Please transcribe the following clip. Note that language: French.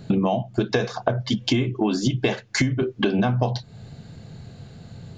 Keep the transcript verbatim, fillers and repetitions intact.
peut être appliqué aux hypercubes de n'importe